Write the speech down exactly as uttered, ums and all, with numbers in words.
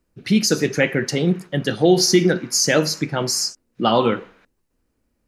the peaks of your track are tamed, and the whole signal itself becomes louder.